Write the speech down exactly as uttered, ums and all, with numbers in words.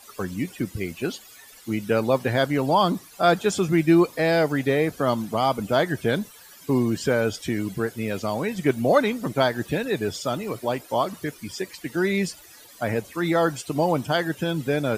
or YouTube pages. We'd uh, love to have you along, uh, just as we do every day from Rob in Tigerton, who says to Brittany, as always, good morning from Tigerton. It is sunny with light fog, fifty-six degrees. I had three yards to mow in Tigerton, then a